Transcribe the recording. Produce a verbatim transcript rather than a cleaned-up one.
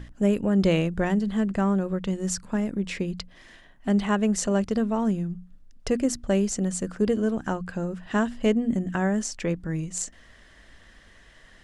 Late one day, Brandon had gone over to this quiet retreat, and having selected a volume, took his place in a secluded little alcove half hidden in arras draperies.